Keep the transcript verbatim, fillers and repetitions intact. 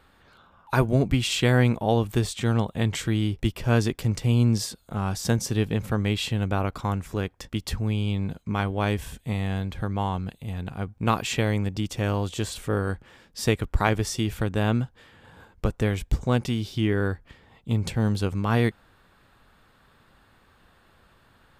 I won't be sharing all of this journal entry because it contains uh, sensitive information about a conflict between my wife and her mom, and I'm not sharing the details just for sake of privacy for them, but there's plenty here in terms of my